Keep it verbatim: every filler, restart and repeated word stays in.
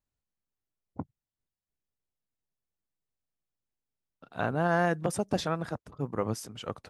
انا اتبسطت عشان انا خدت خبرة بس مش اكتر.